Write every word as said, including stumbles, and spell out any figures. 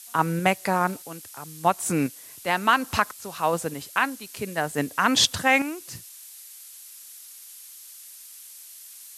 am Meckern und am Motzen. Der Mann packt zu Hause nicht an, die Kinder sind anstrengend.